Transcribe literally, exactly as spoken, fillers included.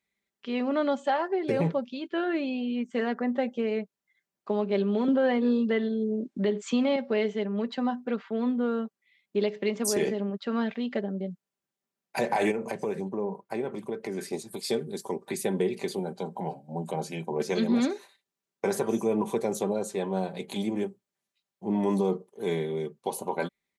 Que uno no sabe, lee un poquito y se da cuenta que como que el mundo del, del, del cine puede ser mucho más profundo y la experiencia puede ser Sí. mucho más rica también. Hay, hay, un- hay, por ejemplo, hay una película que es de ciencia ficción, es con Christian Bale, que es un actor como muy conocido y comercial y demás, Ujú. pero esta película no fue tan sonada, se llama Equilibrio, un mundo eh, post-apocalíptico.